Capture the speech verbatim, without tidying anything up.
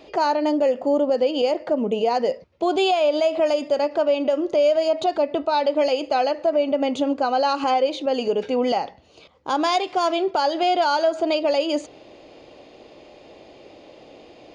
காரணங்கள் கூறுவதை ஏற்க முடியாது. புதிய எல்லைகளை திறக்க வேண்டும், தேவையற்ற கட்டுப்பாடுகளை தளர்த்த வேண்டும் என்றும் கமலா ஹாரிஸ் வலியுறுத்தியுள்ளார். அமெரிக்காவின் பல்வேறு ஆலோசனைகளை